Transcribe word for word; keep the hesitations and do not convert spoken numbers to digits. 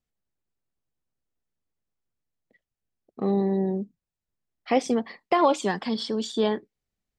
嗯，还行吧，但我喜欢看修仙。